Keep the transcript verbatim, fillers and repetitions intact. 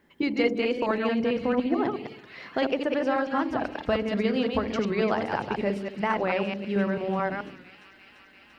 You did day forty on day forty-one. Like, it's a bizarre concept, but it's really important to realize that, because that way you are more